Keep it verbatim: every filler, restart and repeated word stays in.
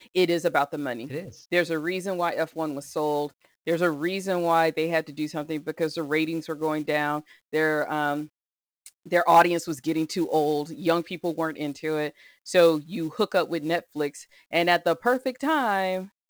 It is about the money. It is. There's a reason why F one was sold. There's a reason why they had to do something, because the ratings were going down. Their um, their audience was getting too old. Young people weren't into it. So you hook up with Netflix, and at the perfect time,